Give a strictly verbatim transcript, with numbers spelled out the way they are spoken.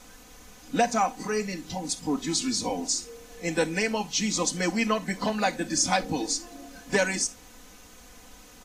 Let our praying in tongues produce results. In the name of Jesus, may we not become like the disciples. There is